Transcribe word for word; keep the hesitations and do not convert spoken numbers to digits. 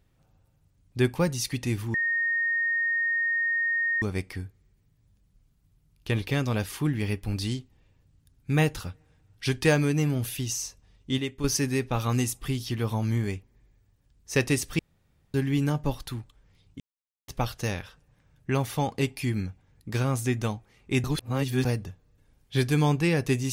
De quoi discutez-vous avec eux ? Quelqu'un dans la foule lui répondit : « Maître, je t'ai amené mon fils, il est possédé par un esprit qui le rend muet. Cet esprit de lui n'importe où, il est par terre. L'enfant écume, grince des dents et drôle. J'ai demandé à tes disciples